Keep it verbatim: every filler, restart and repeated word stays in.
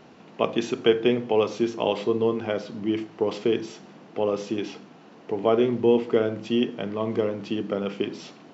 Participating policies are also known as with-profits policies, providing both guaranteed and non-guaranteed benefits.